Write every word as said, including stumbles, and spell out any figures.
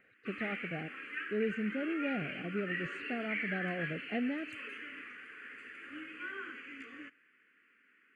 to talk about. There isn't any way I'll be able to spout off about all of it. And that's